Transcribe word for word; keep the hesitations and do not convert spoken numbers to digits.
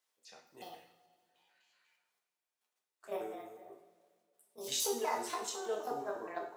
자, 네. 그 이십 년, 삼십 년 정도 물렀고